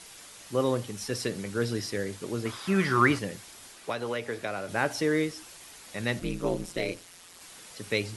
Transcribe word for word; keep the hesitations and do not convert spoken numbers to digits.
a little inconsistent in the Grizzlies series, but was a huge reason why the Lakers got out of that series and then beat Golden State to face